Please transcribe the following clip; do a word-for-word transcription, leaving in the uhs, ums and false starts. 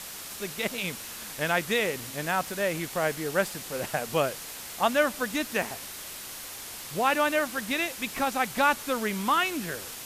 the game. And I did. And now today he'd probably be arrested for that. But I'll never forget that. Why do I never forget it? Because I got the reminder.